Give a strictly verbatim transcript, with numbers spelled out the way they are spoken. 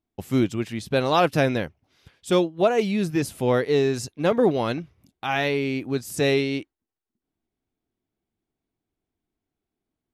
Foods, which we spent a lot of time there. So what I use this for is, number one, I would say